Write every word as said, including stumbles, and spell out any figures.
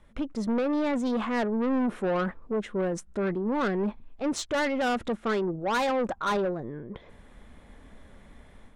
picked as many as he had room for, which was thirty-one, and started off to find Wild Island.